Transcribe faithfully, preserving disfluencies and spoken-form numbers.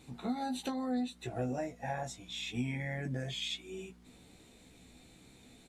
Good stories to relate as he sheared the sheep.